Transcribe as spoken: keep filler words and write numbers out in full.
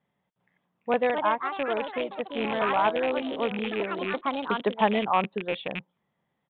Whether it acts to rotate the femur laterally or medially is dependent on position.